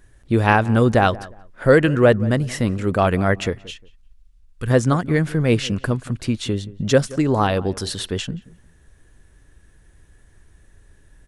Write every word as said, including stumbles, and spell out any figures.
You have, no doubt, heard and read many things regarding our church. But has not your information come from teachers justly liable to suspicion?